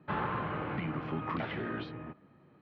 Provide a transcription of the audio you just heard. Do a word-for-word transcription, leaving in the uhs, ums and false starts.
Beautiful creatures.